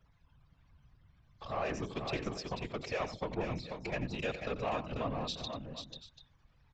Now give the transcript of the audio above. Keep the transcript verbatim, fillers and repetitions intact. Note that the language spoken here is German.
Preise für Tickets vom Verkehrsverbund kennt die F der Bahn immer noch nicht.